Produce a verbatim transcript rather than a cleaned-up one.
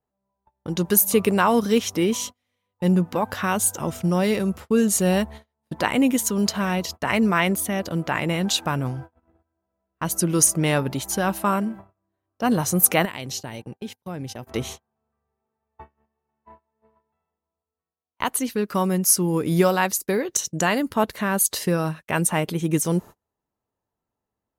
Und du bist hier genau richtig, wenn du Bock hast auf neue Impulse für deine Gesundheit, dein Mindset und deine Entspannung. Hast du Lust, mehr über dich zu erfahren? Dann lass uns gerne einsteigen. Ich freue mich auf dich. Herzlich willkommen zu Your Life Spirit, deinem Podcast für ganzheitliche Gesundheit.